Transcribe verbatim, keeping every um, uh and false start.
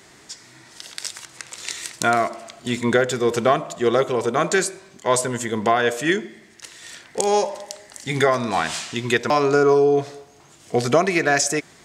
Now, you can go to the orthodont, your local orthodontist, ask them if you can buy a few, or you can go online. You can get them a little orthodontic elastic.